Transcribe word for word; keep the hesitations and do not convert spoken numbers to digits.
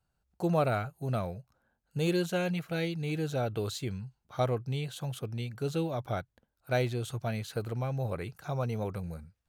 कुमारआ उनाव नै रोजा निफ्राय नै रोजा द' सिम भारतनि संसदनि गोजौ आफाद, रायजो सभानि सोद्रोमा महरै खामानि मावदोंमोन।